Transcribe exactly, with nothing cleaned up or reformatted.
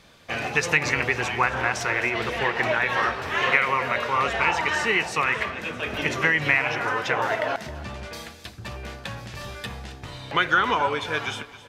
This thing's gonna be this wet mess I gotta eat with a fork and knife or get all over my clothes. But as you can see, it's like, it's very manageable, which I like. My grandma always had just